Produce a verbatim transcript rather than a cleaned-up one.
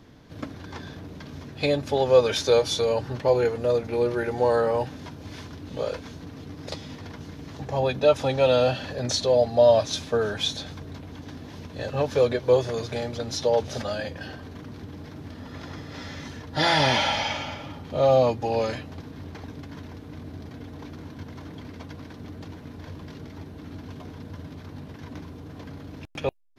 handful of other stuff, so we'll probably have another delivery tomorrow. But I'm probably definitely gonna install Moss first, and hopefully I'll get both of those games installed tonight. Oh boy.